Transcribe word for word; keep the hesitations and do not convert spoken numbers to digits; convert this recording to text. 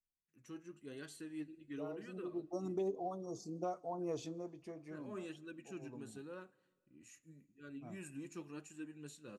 Çocuk ya yaş seviyesine göre Yani oluyor şimdi da bir- benim bir on yaşında on yaşında bir he, çocuğum on var. yaşında bir çocuk Oğlum var. mesela şu- yani Ha. yüzlüğü çok rahat çözebilmesi lazım.